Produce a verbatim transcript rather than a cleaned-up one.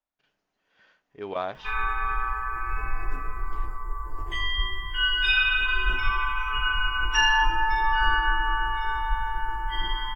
Eu acho.